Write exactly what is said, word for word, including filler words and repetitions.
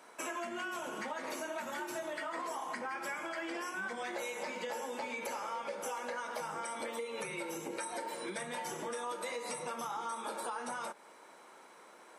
जरूरी काम कान्हा कहाँ मिलेंगे, मैंने ढूंढो देश तमाम कान्हा।